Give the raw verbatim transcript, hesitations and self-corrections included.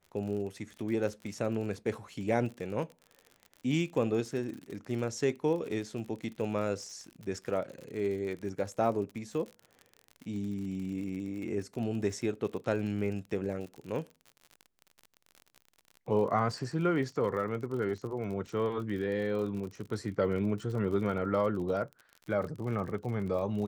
como si estuvieras pisando un espejo gigante, ¿no? Y cuando es el, el clima seco es un poquito más descra- eh, desgastado el piso y es como un desierto totalmente blanco, ¿no? Oh, ah, sí, sí lo he visto. Realmente pues he visto como muchos videos, mucho, pues sí, también muchos amigos me han hablado del lugar. La verdad que me lo han recomendado mucho.